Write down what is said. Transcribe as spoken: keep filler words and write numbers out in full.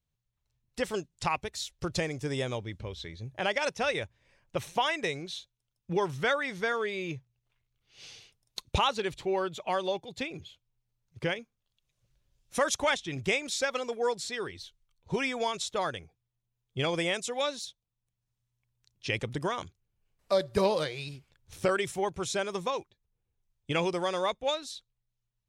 different topics pertaining to the M L B postseason. And I got to tell you, the findings were very, very positive towards our local teams. Okay? First question, Game seven of the World Series. Who do you want starting? You know what the answer was? Jacob deGrom. Adoy. thirty-four percent of the vote. You know who the runner-up was?